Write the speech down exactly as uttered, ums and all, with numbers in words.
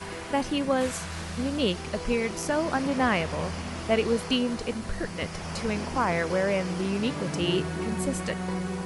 That he was unique appeared so undeniable that it was deemed impertinent to inquire wherein the uniquity consisted.